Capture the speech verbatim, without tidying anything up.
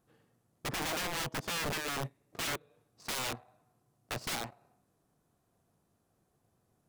because I don't want the children put aside aside.